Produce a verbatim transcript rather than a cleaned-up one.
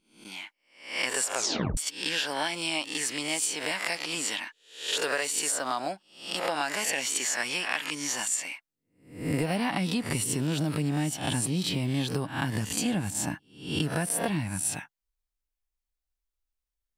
Это способность и желание изменять себя как лидера, чтобы расти самому и помогать расти своей организации. Говоря о гибкости, нужно понимать различия между адаптироваться и подстраиваться.